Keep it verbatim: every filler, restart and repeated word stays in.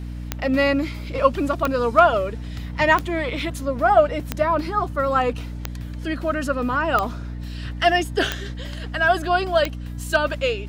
and then it opens up onto the road. And after it hits the road, it's downhill for like three quarters of a mile. And I st and I was going like sub eight.